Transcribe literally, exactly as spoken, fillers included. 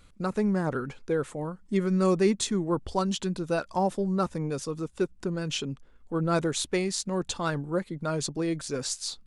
Nothing mattered, therefore, even though they too were plunged into that awful nothingness of the fifth dimension, where neither space nor time recognizably exists.